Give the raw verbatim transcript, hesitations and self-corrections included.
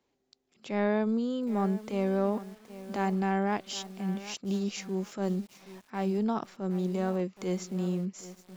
Jeremy Monteiro Danaraj and Lee Shu Fen Are YOU not familiar with These Names